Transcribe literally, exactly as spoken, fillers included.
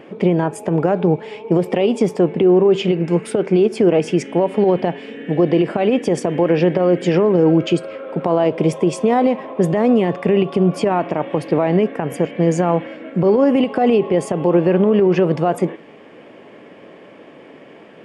тринадцатом году. Его строительство приурочили к двухсотлетию российского флота. В годы лихолетия собор ожидала тяжелая участь. Купола и кресты сняли, в здании открыли кинотеатр, а после войны – концертный зал. Былое великолепие собору вернули уже в двадцать